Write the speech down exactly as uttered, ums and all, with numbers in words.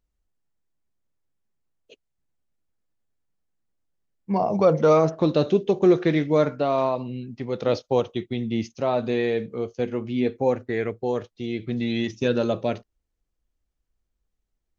Ma guarda, ascolta, tutto quello che riguarda mh, tipo trasporti, quindi strade, eh, ferrovie, porti, aeroporti, quindi sia dalla parte